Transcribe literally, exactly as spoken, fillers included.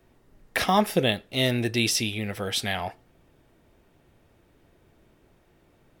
confident in the D C universe now.